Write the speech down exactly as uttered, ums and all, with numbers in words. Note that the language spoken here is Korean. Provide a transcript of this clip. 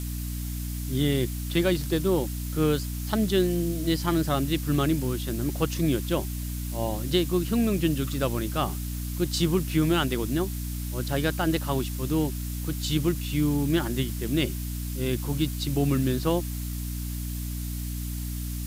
예, 제가 있을 때도 그 삼전에 사는 사람들이 불만이 무엇이었냐면 고충이었죠. 어, 이제 그 혁명전적지다 보니까 그 집을 비우면 안 되거든요. 어, 자기가 딴 데 가고 싶어도 그 집을 비우면 안 되기 때문에 예, 거기 집 머물면서